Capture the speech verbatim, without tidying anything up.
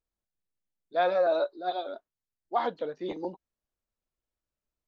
لا لا لا لا, لا. واحد وثلاثين ممكن.